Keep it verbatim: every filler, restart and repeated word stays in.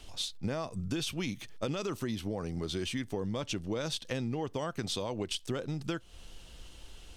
Now, this week, another freeze warning was issued for much of West and North Arkansas, which threatened their